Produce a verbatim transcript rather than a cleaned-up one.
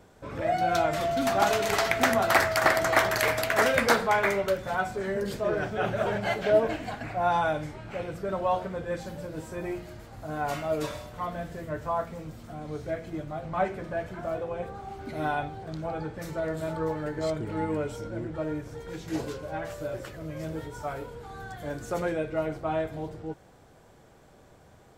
And so two batters, two batters. Everything goes by a little bit faster here starting to go. Um, but it's been a welcome addition to the city. Um, I was commenting or talking uh, with Becky and Mike, Mike and Becky, by the way. Um, and one of the things I remember when we were going through was everybody's issues with access coming into the site. And somebody that drives by it multiple